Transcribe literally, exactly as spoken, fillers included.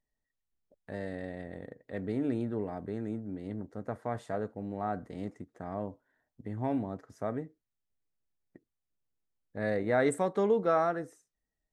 É, é bem lindo lá, bem lindo mesmo. Tanto a fachada como lá dentro e tal. Bem romântico, sabe? É, e aí faltou lugares.